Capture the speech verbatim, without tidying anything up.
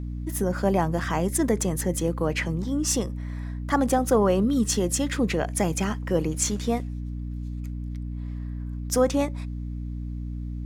妻子和两个孩子的检测结果呈阴性，他们将作为密切接触者在家隔离七天。昨天